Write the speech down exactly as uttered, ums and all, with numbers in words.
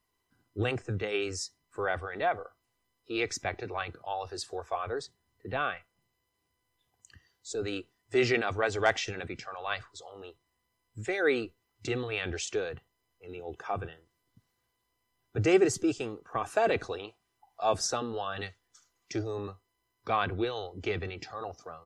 length of days forever and ever. He expected, like all of his forefathers, to die. So the vision of resurrection and of eternal life was only very dimly understood in the Old Covenant. But David is speaking prophetically of someone to whom God will give an eternal throne.